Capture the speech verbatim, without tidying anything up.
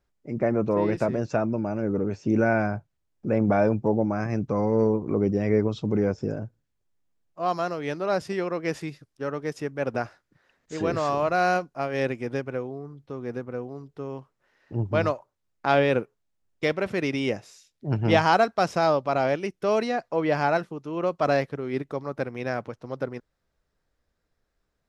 En cambio, todo lo que Sí, está sí. pensando, mano, yo creo que sí la, la invade un poco más en todo lo que tiene que ver con su privacidad. Oh, mano, viéndolo así, yo creo que sí, yo creo que sí es verdad. Y Sí, bueno, sí. ahora, a ver, ¿qué te pregunto? ¿Qué te pregunto? Ujú, Bueno, a ver, ¿qué preferirías? ujú. ¿Viajar al pasado para ver la historia o viajar al futuro para descubrir cómo termina, pues cómo termina?